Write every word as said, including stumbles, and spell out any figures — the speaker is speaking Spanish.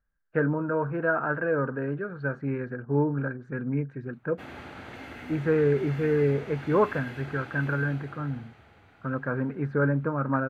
que el mundo gira alrededor de ellos, o sea, si es el jungla, si es el mid, si es el top, y se, y se equivocan, se equivocan realmente con, con lo que hacen y suelen tomar malas